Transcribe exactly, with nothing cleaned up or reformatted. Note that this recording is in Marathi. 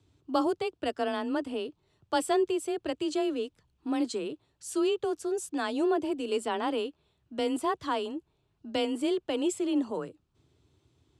बहुतेक प्रकरणांमध्ये, पसंतीचे प्रतिजैविक म्हणजे सुई टोचून स्नायूमध्ये दिले जाणारे बेन्झाथाइन बेन्झिलपेनिसिलिन होय.